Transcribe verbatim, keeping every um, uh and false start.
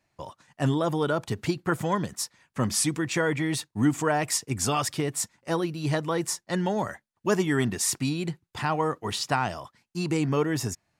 and level it up to peak performance. From superchargers, roof racks, exhaust kits, L E D headlights, and more. Whether you're into speed, power, or style, eBay Motors has...